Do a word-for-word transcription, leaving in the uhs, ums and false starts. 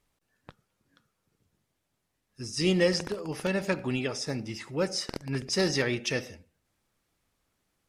Zzin-as-d, ufan afaggun yeɣsan di tekwat, netta ziɣ yečča-ten.